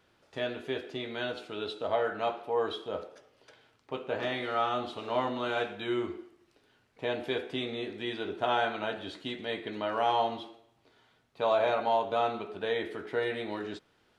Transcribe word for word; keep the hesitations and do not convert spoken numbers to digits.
ten to fifteen minutes for this to harden up for us to put the hanger on. So normally I'd do ten, fifteen of these at a time, and I'd just keep making my rounds till I had them all done. But today for training, we're just